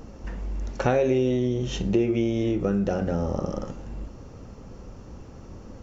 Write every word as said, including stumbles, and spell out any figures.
Kailash Devi Vandana